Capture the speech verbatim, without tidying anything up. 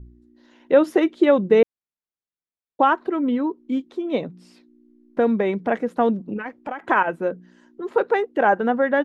Eu sei que eu dei quatro mil e quinhentos também para questão para casa. Não foi para entrada, na verdade